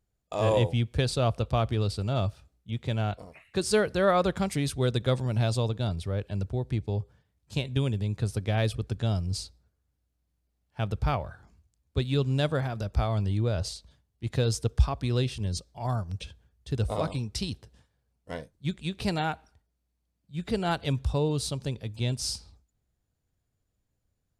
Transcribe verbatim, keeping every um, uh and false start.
Oh. And if you piss off the populace enough, you cannot, because there there are other countries where the government has all the guns, right? And the poor people can't do anything because the guys with the guns have the power. But you'll never have that power in the U S because the population is armed to the oh. fucking teeth. Right. You you cannot you cannot impose something against